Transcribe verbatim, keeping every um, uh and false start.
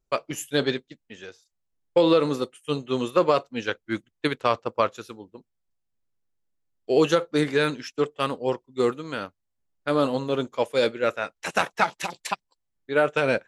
Bak üstüne verip gitmeyeceğiz. Kollarımızda tutunduğumuzda batmayacak büyüklükte bir tahta parçası buldum. O ocakla ilgilenen üç dört tane orku gördüm ya. Hemen onların kafaya birer tane tak tak tak tak tak birer tane